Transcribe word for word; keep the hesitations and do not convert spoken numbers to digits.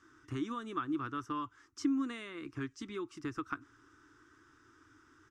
대의원이 많이 받아서 친문의 결집이 혹시 돼서 가...